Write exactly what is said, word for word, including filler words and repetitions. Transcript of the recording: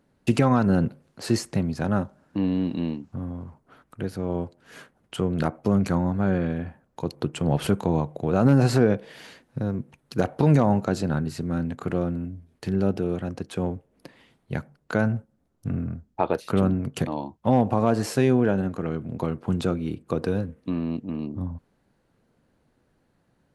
직영하는 시스템이잖아. 음, 음. 어, 그래서 좀 나쁜 경험할 것도 좀 없을 것 같고, 나는 사실 음, 나쁜 경험까지는 아니지만 그런 딜러들한테 좀 약간 음, 바가지 좀, 그런 게, 어, 어, 바가지 쓰이오라는 그런 걸 본 적이 있거든. 음, 음. 어,